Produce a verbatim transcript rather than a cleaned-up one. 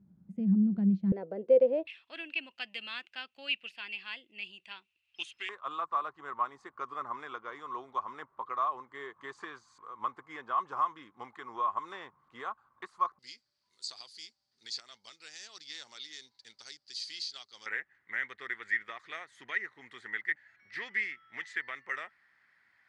से हमलों का निशाना बनते रहे और उनके मुकद्दमात का कोई पुरसाने हाल नहीं था। उस पे अल्लाह ताला की मेहरबानी से कदगन हमने लगाई, उन लोगों को हमने पकड़ा, उनके केसेस मंतकी अंजाम जहां भी मुमकिन हुआ हमने किया। इस वक्त भी सहाफ़ी निशाना बन रहे हैं और ये हमारे लिए इंतहाई तशवीशनाक अमर है। मैं बतौर वज़ीर दाखिला सूबाई हुकूमतों से मिलकर जो भी मुझसे बन पड़ा